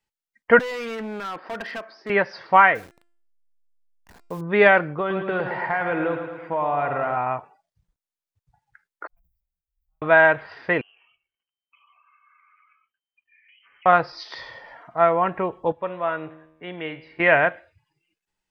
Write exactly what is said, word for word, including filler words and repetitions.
Today in uh, Photoshop C S five we are going to have a look for uh, cover fill. First I want to open one image here.